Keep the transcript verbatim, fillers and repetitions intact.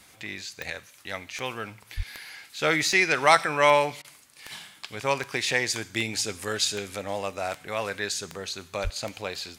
they have young children. So you see that rock and roll, with all the cliches of it being subversive and all of that, well, it is subversive, but some places